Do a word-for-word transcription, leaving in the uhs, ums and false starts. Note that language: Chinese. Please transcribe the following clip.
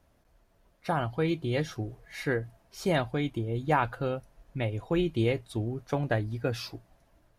战灰蝶属是线灰蝶亚科美灰蝶族中的一个属。